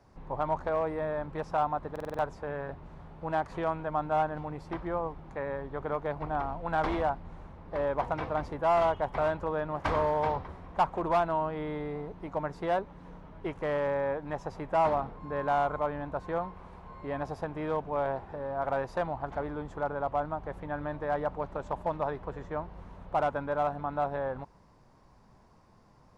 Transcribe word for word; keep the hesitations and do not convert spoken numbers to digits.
Pues vemos que hoy empieza a materializarse una acción demandada en el municipio, que yo creo que es una, una vía eh, bastante transitada, que está dentro de nuestro casco urbano y, y comercial, y que necesitaba de la repavimentación, y en ese sentido pues eh, agradecemos al Cabildo Insular de La Palma que finalmente haya puesto esos fondos a disposición para atender a las demandas del municipio.